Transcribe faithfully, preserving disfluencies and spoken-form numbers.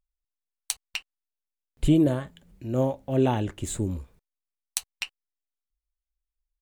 Tina no olal Kisumu.